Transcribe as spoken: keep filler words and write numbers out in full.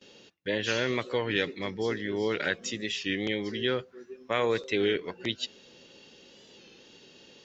Benjamin Makor wa Maboli World ati “Dushimye uburyo abahohotewe bakurikiranwa.